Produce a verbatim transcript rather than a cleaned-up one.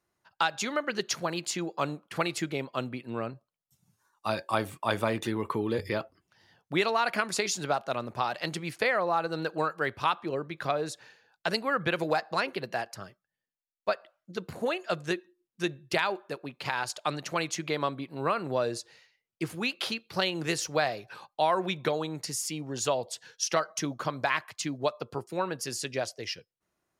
Uh, do you remember the twenty-two, un- twenty-two game unbeaten run? I I've, I vaguely recall it, yeah. We had a lot of conversations about that on the pod. And to be fair, a lot of them that weren't very popular because I think we were a bit of a wet blanket at that time. But the point of the the doubt that we cast on the twenty-two game unbeaten run was, if we keep playing this way, are we going to see results start to come back to what the performances suggest they should?